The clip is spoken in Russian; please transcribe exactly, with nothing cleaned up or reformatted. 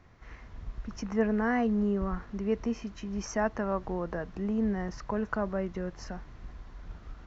пятидверная нива две тысячи десятого года длинная сколько обойдется